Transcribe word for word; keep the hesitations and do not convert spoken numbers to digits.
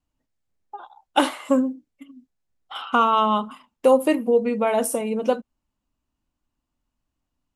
हाँ, तो फिर वो भी बड़ा सही मतलब।